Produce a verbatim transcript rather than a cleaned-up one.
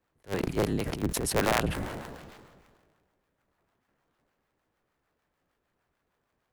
y el eclipse solar.